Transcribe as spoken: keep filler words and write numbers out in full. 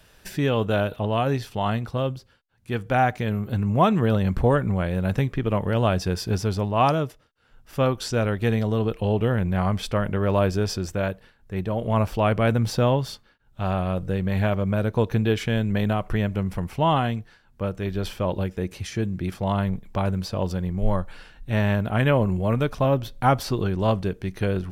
I feel that a lot of these flying clubs give back in, in one really important way, and I think people don't realize this, is there's a lot of folks that are getting a little bit older, and now I'm starting to realize this, is that they don't want to fly by themselves. Uh, they may have a medical condition, may not preempt them from flying, but they just felt like they shouldn't be flying by themselves anymore. And I know in one of the clubs, absolutely loved it, because